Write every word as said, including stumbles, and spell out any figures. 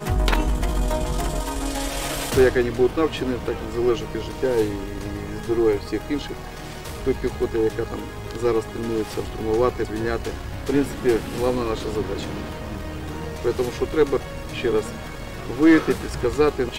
То, як вони будуть навчені, так і залежить від життя і здоров'я всіх інших. Той піхоти, яка там зараз тренується штурмувати, звільняти. В принципі, головна наша задача. Тому що треба ще раз виявити, підсказати.